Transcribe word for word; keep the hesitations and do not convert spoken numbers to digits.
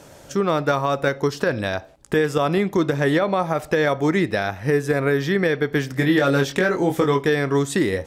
Çûnan de hate kuştin ne. Têzanîn ku di heyama hefteya borî de hêzên rejîmê bi piştgiriya leşker û firokeyên Rûsiyê